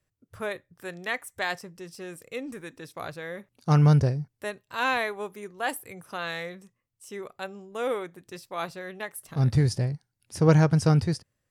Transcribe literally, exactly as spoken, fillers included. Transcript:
put the next batch of dishes into the dishwasher on Monday, then I will be less inclined to unload the dishwasher next time. On Tuesday. So what happens on Tuesday?